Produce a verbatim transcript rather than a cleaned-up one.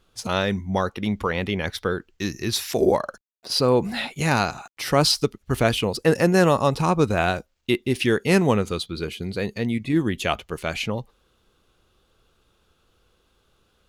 design, marketing, branding expert is, is for. So yeah, trust the professionals. And, and then on top of that, if you're in one of those positions and, and you do reach out to a professional,